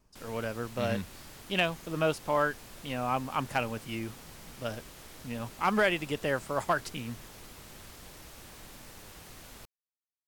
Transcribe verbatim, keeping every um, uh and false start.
or whatever. But mm-hmm. you know, for the most part, you know, I'm I'm kind of with you. But you know, I'm ready to get there for our team.